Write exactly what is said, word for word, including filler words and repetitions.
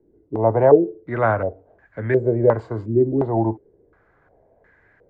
l'hebreu i l'àrab, a més de diverses llengües europees.